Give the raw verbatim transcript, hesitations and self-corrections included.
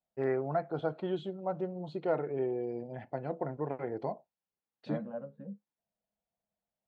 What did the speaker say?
Eh, una cosa es que yo soy más de música eh, en español, por ejemplo, reggaetón, Ah, ¿sí? claro, sí.